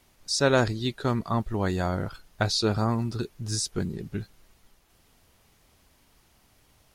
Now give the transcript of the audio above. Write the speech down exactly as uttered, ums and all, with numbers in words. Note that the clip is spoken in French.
Salariés comme employeurs, à se rendre disponibles.